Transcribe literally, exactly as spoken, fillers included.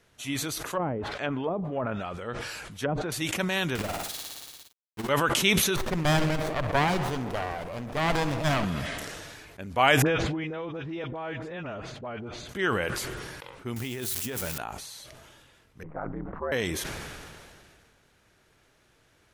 Jesus Christ, and love one another just as he commanded us. Whoever keeps his commandments abides in God, and God in him. And by this we know that he abides in us, by the Spirit whom he has given us. May God be praised.